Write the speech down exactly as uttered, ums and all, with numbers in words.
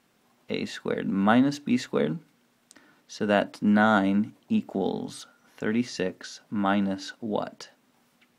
a squared minus b squared. So that's nine equals thirty-six minus what?